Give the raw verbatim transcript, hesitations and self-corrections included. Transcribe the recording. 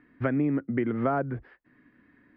בנים בלבד.